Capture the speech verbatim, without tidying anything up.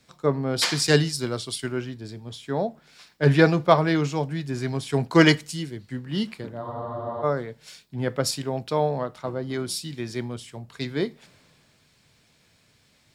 comme spécialiste de la sociologie des émotions. Elle vient nous parler aujourd'hui des émotions collectives et publiques. Elle a, il n'y a pas si longtemps, travaillé aussi les émotions privées.